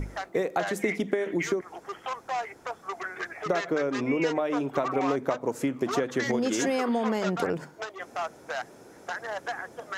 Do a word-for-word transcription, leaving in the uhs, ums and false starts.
E, aceste echipe ușor... Dacă nu ne mai încadrăm noi ca profil pe ceea ce vor ei... Nici nu e momentul.